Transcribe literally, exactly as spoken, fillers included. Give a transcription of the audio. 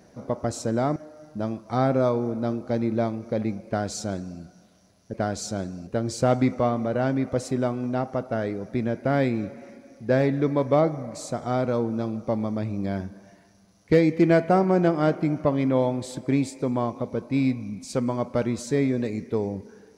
Magpapasalamat ng araw ng kanilang kaligtasan. Katasan. Tang sabi pa, marami pa silang napatay o pinatay dahil lumabag sa araw ng pamamahinga. Kaya itinatama ng ating Panginoong Kristo, mga kapatid, sa mga Pariseyo na ito